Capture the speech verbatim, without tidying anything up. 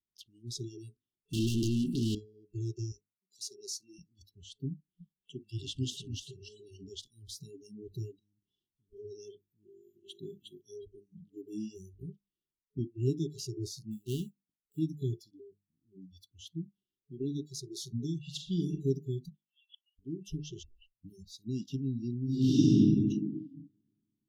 Mesela ben Hollanda'nın Breda kasabasına gitmiştim. Çok gelişmiş çıkmıştı. Hollanda, işte Amsterdam, Rotterdam, oralar işte, işte Avrupa'nın göbeği yerler. Ve Breda kasabasında kredi kartıyla gitmiştim. Breda kasabasında hiçbir yer kredi kartı çok şaşırmıştım. Yani sene iki bin yirmi